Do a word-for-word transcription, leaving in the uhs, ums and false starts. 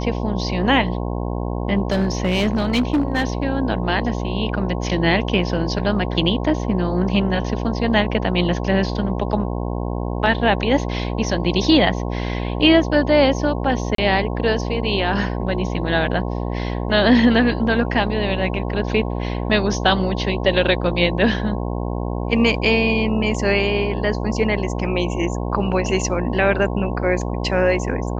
gimnasio funcional. Entonces, no un gimnasio normal, así convencional, que son solo maquinitas, sino un gimnasio funcional que también las clases son un poco más rápidas y son dirigidas. Y después de eso pasé al CrossFit y ah, buenísimo, la verdad. No, no, no lo cambio, de verdad que el CrossFit me gusta mucho y te lo recomiendo. En, en eso de las funcionales que me dices, ¿cómo es eso? La verdad nunca he escuchado eso. ¿Es